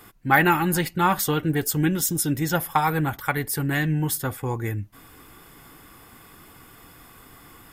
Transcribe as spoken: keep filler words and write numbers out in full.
Meiner Ansicht nach sollten wir zumindest in dieser Frage nach traditionellem Muster vorgehen.